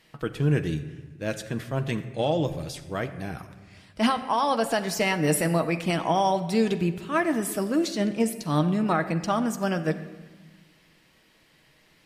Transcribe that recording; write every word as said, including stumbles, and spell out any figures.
Opportunity that's confronting all of us right now. To help all of us understand this and what we can all do to be part of the solution is Tom Newmark. And Tom is one of the